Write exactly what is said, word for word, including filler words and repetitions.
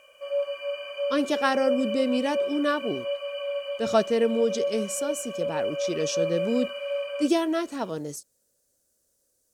آنکه قرار بود بمیرد او نبود. به خاطر موج احساسی که بر او چیره شده بود، دیگر نتوانست